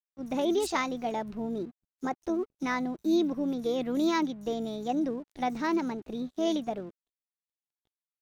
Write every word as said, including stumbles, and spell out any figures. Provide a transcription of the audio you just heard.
ಧೈರ್ಯಶಾಲಿಗಳ ಭೂಮಿ ಮತ್ತು ನಾನು ಈ ಭೂಮಿಗೆ ಋಣಿಯಾಗಿದ್ದೇನೆ ಎಂದು ಪ್ರಧಾನಮಂತ್ರಿ ಹೇಳಿದರು.